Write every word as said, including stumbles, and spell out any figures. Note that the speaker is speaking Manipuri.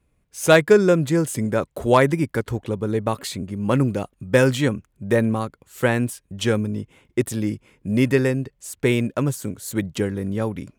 ꯁꯥꯏꯀꯜ ꯂꯝꯖꯦꯜꯁꯤꯡꯗ ꯈ꯭ꯋꯥꯏꯗꯒꯤ ꯀꯠꯊꯣꯛꯂꯕ ꯂꯩꯕꯥꯛꯁꯤꯡꯒꯤ ꯃꯅꯨꯡꯗ Belgium, Denmark, France, Germany, Italy, ꯅꯤꯗꯔꯂꯦꯟꯗ, Spain ꯑꯃꯁꯨꯡ ꯁ꯭ꯋꯤꯠꯖꯔꯂꯦꯟꯗ ꯌꯥꯎꯔꯤ꯫